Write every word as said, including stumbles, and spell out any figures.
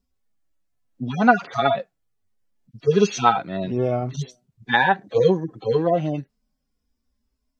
Why not cut? Give it a shot, man. Yeah. Just bat, go, go right hand.